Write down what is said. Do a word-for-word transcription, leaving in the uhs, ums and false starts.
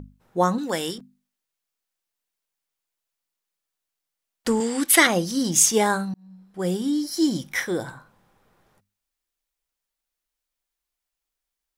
王维。独在异乡为异客，